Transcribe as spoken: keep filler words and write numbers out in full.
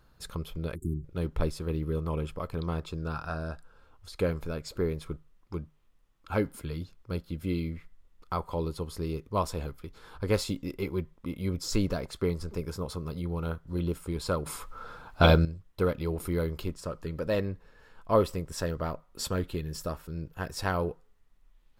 this comes from the, again, no place of any real knowledge, but I can imagine that uh, obviously going through that experience would, would hopefully make you view alcohol as obviously, well, I'll say hopefully, I guess you, it would, you would see that experience and think that's not something that you want to relive for yourself um, directly or for your own kids type thing. But then I always think the same about smoking and stuff, and that's how